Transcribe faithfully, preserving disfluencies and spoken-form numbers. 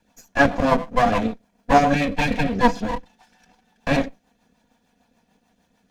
f of y, well, we take it this way, right?